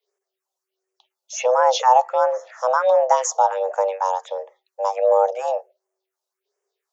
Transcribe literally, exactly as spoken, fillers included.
شما اشاره کن هممون دست بالا میکنیم براتون. مگه مردیم؟